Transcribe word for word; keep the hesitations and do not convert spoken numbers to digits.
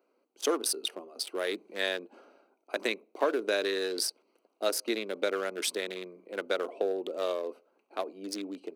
services from us, right? And I think part of that is us getting a better understanding and a better hold of how easy we can